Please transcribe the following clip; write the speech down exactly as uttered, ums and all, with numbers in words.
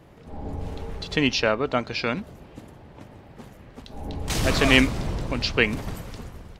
Die Tinitscherbe, dankeschön. Jetzt wir nehmen und springen.